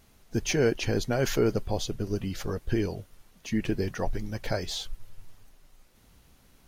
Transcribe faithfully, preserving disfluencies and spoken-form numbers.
The church has no further possibility for appeal, due to their dropping the case.